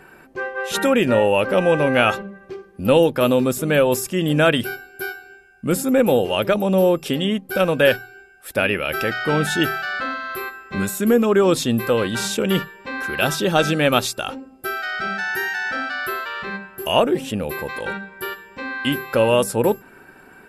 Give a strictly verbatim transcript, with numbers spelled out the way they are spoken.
一人の若者が農家の娘を好きになり、娘も若者を気に入ったので、二人は結婚し、娘の両親と一緒に暮らし始めました。ある日のこと、一家は揃って